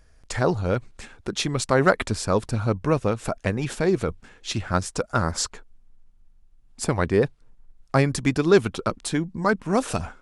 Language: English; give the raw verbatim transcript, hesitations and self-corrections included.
Tell her that she must direct herself to her brother for any favour she has to ask. So, my dear, I am to be delivered up to my brother.